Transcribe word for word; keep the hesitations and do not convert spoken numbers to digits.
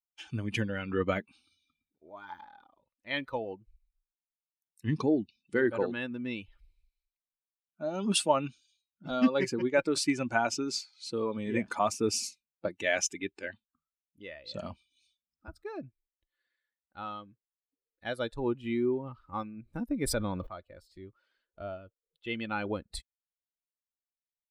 And then we turned around and drove back. Wow. And cold. And cold. Very Better cold. Better man than me. Uh, it was fun. Uh, like I said, we got those season passes. So, I mean, it yeah. didn't cost us but gas to get there. Yeah, yeah. So. That's good. Um, as I told you on, I think I said it on the podcast too, uh, Jamie and I went to